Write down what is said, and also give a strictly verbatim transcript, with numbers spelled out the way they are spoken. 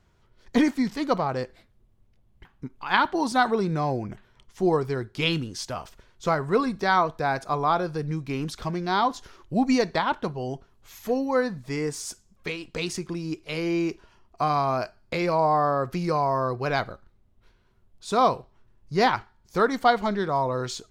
And if you think about it, Apple is not really known for their gaming stuff. So I really doubt that a lot of the new games coming out will be adaptable for this ba- basically a uh, A R, V R, whatever. So yeah, thirty-five hundred dollars